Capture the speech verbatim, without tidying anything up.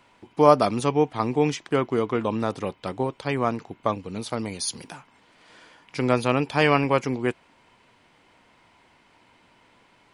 북부와 남서부 방공식별구역을 넘나들었다고 타이완 국방부는 설명했습니다. 중간선은 타이완과 중국의